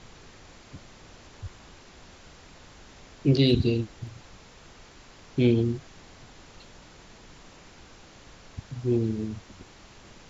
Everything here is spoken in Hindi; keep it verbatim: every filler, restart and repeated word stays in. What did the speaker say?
जी जी। हम्म। हम्म।